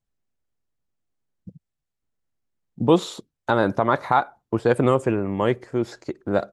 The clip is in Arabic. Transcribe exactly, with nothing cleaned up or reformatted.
بص، انا انت معاك حق وشايف ان هو في المايكرو سكيل لا